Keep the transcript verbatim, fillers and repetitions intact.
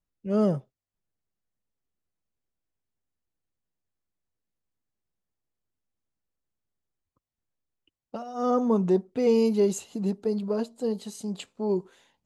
Ah, ah, mano, depende. Aí sim depende bastante, assim, tipo.